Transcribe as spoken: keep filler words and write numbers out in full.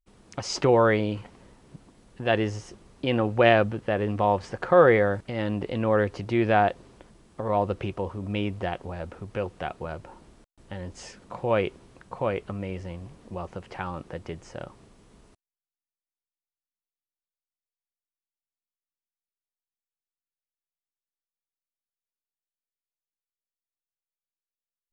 a story that is in a web that involves the courier, and in order to do that are all the people who made that web, who built that web. And it's quite, quite amazing wealth of talent that did so.